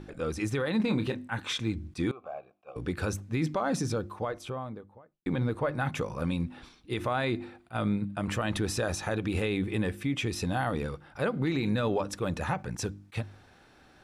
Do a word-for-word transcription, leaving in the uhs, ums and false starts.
those. Is there anything we can actually do about it, though? Because these biases are quite strong. They're quite human and they're quite natural. I mean, if I um, am trying to assess how to behave in a future scenario, I don't really know what's going to happen. So can